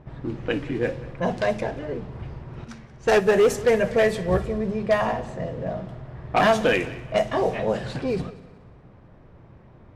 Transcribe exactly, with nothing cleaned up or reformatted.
Thank you. I think I do. So, but it's been a pleasure working with you guys, and uh, I'll stay. Oh, well, excuse me.